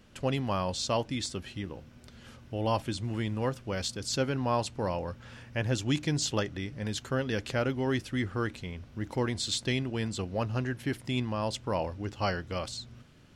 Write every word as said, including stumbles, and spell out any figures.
twenty miles southeast of Hilo. Olaf is moving northwest at seven miles per hour and has weakened slightly and is currently a Category three hurricane, recording sustained winds of one hundred fifteen miles per hour with higher gusts.